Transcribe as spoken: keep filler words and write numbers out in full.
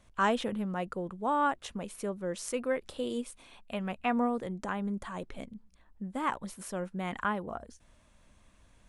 I showed him my gold watch, my silver cigarette case, and my emerald and diamond tie pin. That was the sort of man I was.